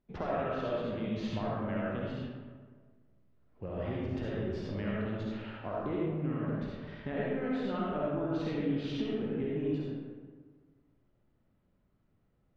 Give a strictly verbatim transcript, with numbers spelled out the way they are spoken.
pride ourselves in being smart Americans. Well, I hate to tell you this, Americans are ignorant. Now, ignorance is not a word saying you're stupid. It means